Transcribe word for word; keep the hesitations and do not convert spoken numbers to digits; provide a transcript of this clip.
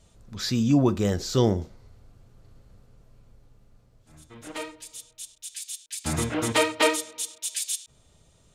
We'll see you again soon.